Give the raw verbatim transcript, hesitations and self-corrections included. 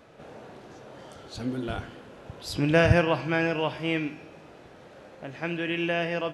بسم الله بسم الله الرحمن الرحيم. الحمد لله رب